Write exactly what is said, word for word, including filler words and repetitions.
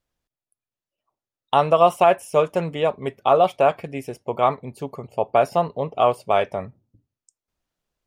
Andererseits sollten wir mit aller Stärke dieses Programm in Zukunft verbessern und ausweiten.